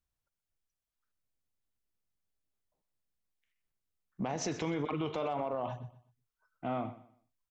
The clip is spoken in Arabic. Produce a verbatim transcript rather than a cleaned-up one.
بحس التومي برضو طالع مره واحده. اه.